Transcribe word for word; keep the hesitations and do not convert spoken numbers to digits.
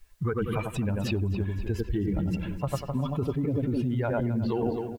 über die Faszination des Pegans. Was macht das Pegan für Sie ja eben so